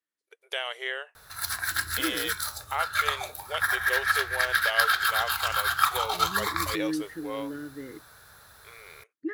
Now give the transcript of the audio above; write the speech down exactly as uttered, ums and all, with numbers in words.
down here, and I've been wanting to go to one. That I was, you know, I was trying to go with like somebody else as well. Mm.